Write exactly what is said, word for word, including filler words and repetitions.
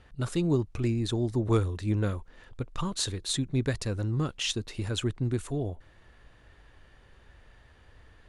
Nothing will please all the world, you know, but parts of it suit me better than much that he has written before.